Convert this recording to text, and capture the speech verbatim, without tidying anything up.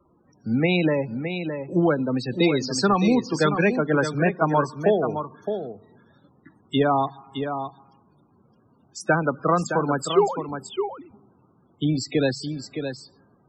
meele, meele uuendamise tees. Sõna muutuge on kreeka keeles metamorfoo. Ja, ja see tähendab transformatsiooni. Inglise keeles, inglise keeles